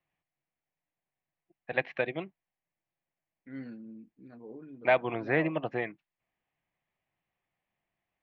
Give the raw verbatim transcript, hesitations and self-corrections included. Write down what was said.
ثلاثة تقريبا. امم انا بقول لا، بقول برونزية دي أربعة. مرتين.